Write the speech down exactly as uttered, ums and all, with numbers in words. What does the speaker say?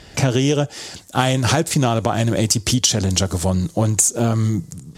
Karriere ein Halbfinale bei einem A T P Challenger gewonnen. Und ähm,